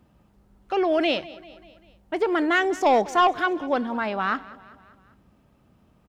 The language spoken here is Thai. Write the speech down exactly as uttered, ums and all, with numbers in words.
ก็รู้นี่แล้วจะมานั่งโศกเศร้าข้ามครวญทำไมวะ